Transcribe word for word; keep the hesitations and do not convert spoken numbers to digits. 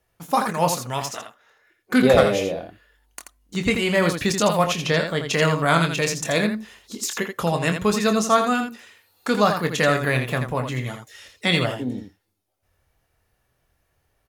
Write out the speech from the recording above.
A fucking awesome roster. Good yeah, coach. Yeah, yeah. You think Ime was pissed off watching J- like Jaylen Brown and Jason Tatum calling them pussies on the sideline? Good luck with Jalen Green and Kevin Porter Junior Anyway.